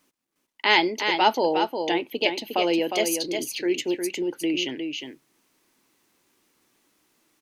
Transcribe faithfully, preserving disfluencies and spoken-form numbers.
And, and above, all, above all, don't forget don't to follow, forget your, to follow destiny your destiny through to its conclusion. conclusion.